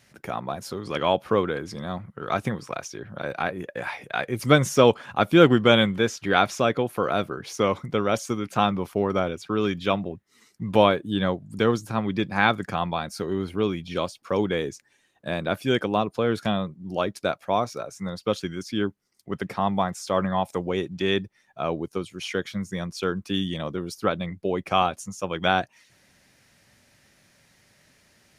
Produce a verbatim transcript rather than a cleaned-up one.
the combine. So it was like all pro days, you know, or I think it was last year. Right? I, I, I, it's been so, I feel like we've been in this draft cycle forever. So the rest of the time before that, it's really jumbled. But, you know, there was a time we didn't have the combine. So it was really just pro days. And I feel like a lot of players kind of liked that process. And then especially this year with the combine starting off the way it did, uh, with those restrictions, the uncertainty, you know, there was threatening boycotts and stuff like that.